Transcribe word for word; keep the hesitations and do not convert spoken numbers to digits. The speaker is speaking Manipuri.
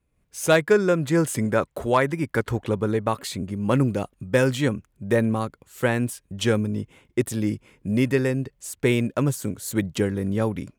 ꯁꯥꯏꯀꯜ ꯂꯝꯖꯦꯜꯁꯤꯡꯗ ꯈ꯭ꯋꯥꯏꯗꯒꯤ ꯀꯠꯊꯣꯛꯂꯕ ꯂꯩꯕꯥꯛꯁꯤꯡꯒꯤ ꯃꯅꯨꯡꯗ Belgium, Denmark, France, Germany, Italy, ꯅꯤꯗꯔꯂꯦꯟꯗ, Spain ꯑꯃꯁꯨꯡ ꯁ꯭ꯋꯤꯠꯖꯔꯂꯦꯟꯗ ꯌꯥꯎꯔꯤ꯫